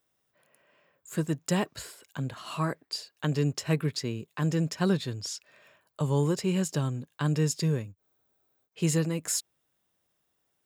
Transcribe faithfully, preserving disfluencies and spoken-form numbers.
For the depth and heart and integrity and intelligence of all that he has done and is doing. He's an ex-